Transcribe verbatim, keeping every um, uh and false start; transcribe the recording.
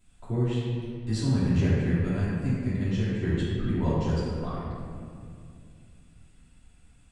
course, it's only conjecture, but I think the conjecture is pretty well justified.